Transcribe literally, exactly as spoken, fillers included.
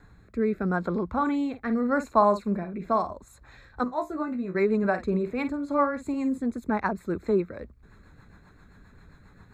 Three from My Little Pony, and Reverse Falls from Gravity Falls. I'm also going to be raving about Danny Phantom's horror scene since it's my absolute favorite.